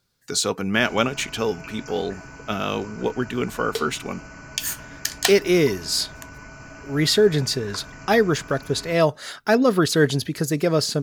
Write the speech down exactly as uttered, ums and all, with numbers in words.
this open. Matt, why don't you tell people uh, what we're doing for our first one? It is Resurgence's Irish Breakfast Ale. I love Resurgence because they give us some